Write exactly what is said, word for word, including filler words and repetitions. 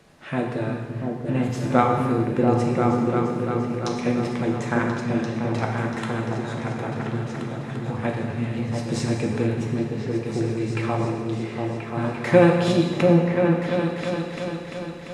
had uh, an empty battlefield ability, came to play tap, and tap and card, or had a specific ability to call these colours. Kirk, Kirk, Kirk, Kirk, Kirk.